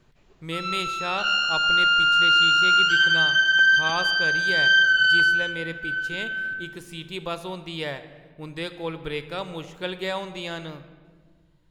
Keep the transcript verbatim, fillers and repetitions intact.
में म्हेशा अपने पिछले शीशे गी दिक्खनां, खास करियै जिसलै मेरे पिच्छें इक सिटी बस्स होंदी ऐ। उं'दे कोल ब्रेकां मुश्कल गै होंदियां न।